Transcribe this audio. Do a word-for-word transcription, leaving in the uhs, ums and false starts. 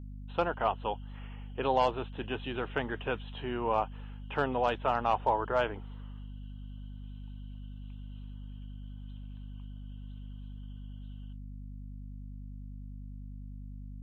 center console, it allows us to just use our fingertips to uh, turn the lights on and off while we're driving.